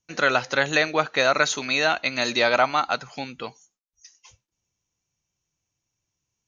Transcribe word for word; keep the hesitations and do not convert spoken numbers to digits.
entre las tres lenguas queda resumida en el diagrama adjunto.